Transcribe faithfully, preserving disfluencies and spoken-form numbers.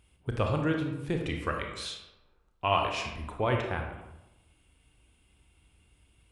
With the one hundred fifty francs, I should be quite happy.